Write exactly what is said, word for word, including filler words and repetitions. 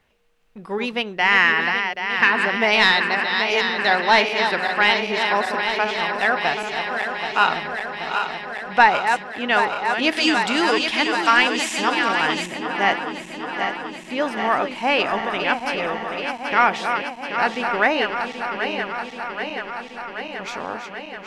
grieving dad has a man in their life who's a friend who's also a professional therapist. Um, but, you know, if you do, you can find someone that that feels more okay opening up to you. Gosh, that'd be great. For sure.